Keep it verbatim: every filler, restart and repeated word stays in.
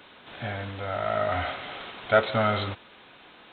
and uh, that's known as